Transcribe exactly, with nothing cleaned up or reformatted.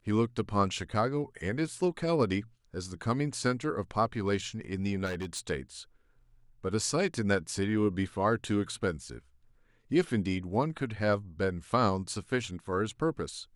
He looked upon Chicago and its locality as the coming center of population in the United States. But a site in that city would be far too expensive, if indeed one could have been found sufficient for his purpose.